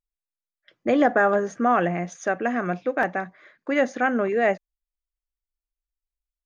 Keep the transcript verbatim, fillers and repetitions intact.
Neljapäevasest Maalehest saab lähemalt lugeda, kuidas Rannu jões